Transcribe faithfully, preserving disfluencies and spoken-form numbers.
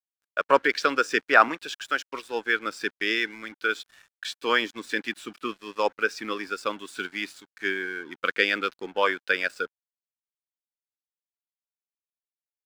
a própria questão da C P. Há muitas questões por resolver na C P, muitas questões no sentido, sobretudo, da operacionalização do serviço, que, e para quem anda de comboio tem essa